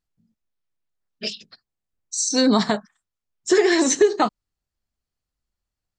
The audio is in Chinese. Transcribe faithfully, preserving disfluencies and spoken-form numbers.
是吗？这个是脑